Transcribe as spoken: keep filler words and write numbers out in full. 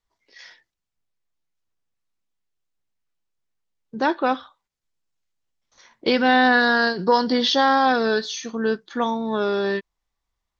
D'accord. Eh ben, bon, déjà, euh, sur le plan euh,